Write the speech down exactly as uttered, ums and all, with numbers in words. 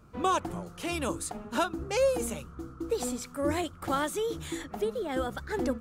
Mud volcanoes! Amazing! This is great, Kwazii. Video of underwater